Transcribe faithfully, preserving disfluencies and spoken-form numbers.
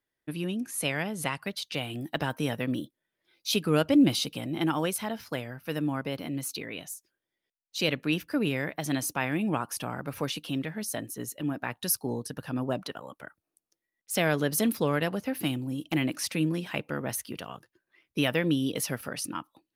Interviewing Sarah Zachrich Jang about the other me. She grew up in Michigan and always had a flair for the morbid and mysterious. She had a brief career as an aspiring rock star before she came to her senses and went back to school to become a web developer. Sarah lives in Florida with her family and an extremely hyper rescue dog. The Other Me is her first novel.